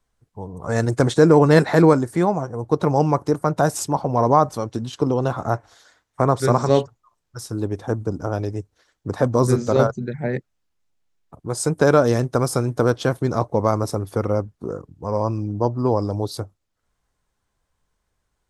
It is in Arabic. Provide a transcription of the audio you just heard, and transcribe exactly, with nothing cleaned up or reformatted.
يعني انت مش لاقي الاغنيه الحلوه اللي فيهم من كتر ما هم كتير، فانت عايز تسمعهم ورا بعض فما بتديش كل اغنيه حقها. فانا بصراحه مش بالظبط. الناس اللي بتحب الاغاني دي، بتحب قصدي الطريقه. بالظبط دي حقيقة. بس انت ايه رايك؟ يعني انت مثلا انت بقى شايف مين اقوى بقى مثلا في الراب، مروان بابلو ولا موسى؟